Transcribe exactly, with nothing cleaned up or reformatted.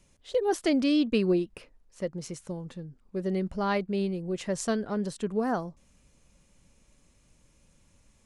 "She must indeed be weak," said Missus Thornton, with an implied meaning which her son understood well.